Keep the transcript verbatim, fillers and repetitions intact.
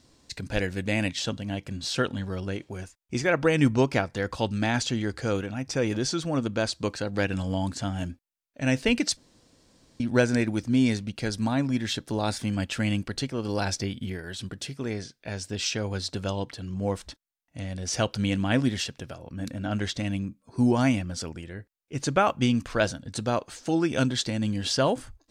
competitive advantage, something I can certainly relate with. He's got a brand new book out there called Master Your Code, and I tell you, this is one of the best books I've read in a long time. And I think it's resonated with me is because my leadership philosophy, my training, particularly the last eight years, and particularly as, as this show has developed and morphed and has helped me in my leadership development and understanding who I am as a leader, it's about being present. It's about fully understanding yourself